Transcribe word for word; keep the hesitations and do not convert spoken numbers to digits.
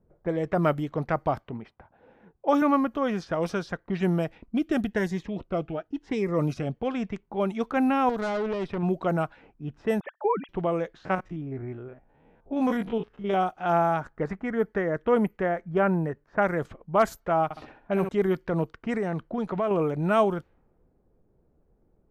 tämän viikon tapahtumista. Ohjelmamme toisessa osassa kysymme, miten pitäisi suhtautua itseironiseen poliitikkoon, joka nauraa yleisön mukana itsensä kohdistuvalle satiirille. Huumoritutkija, äh, käsikirjoittaja ja toimittaja Janne Zaref vastaa. Hän on kirjoittanut kirjan Kuinka vallalle nauret.